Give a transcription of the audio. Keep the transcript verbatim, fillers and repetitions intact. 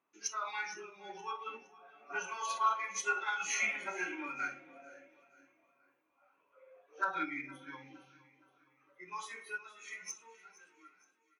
Está mais do uma ou outra, mas não se pode tratar os filhos da mesma maneira. Já termino, senhor. E nós temos a nossos filhos todos.